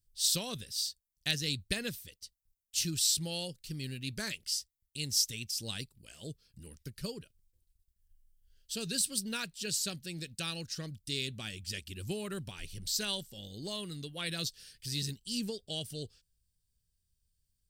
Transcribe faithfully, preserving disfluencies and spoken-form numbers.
saw this as a benefit to small community banks in states like, well, North Dakota. So this was not just something that Donald Trump did by executive order, by himself, all alone in the White House, because he's an evil, awful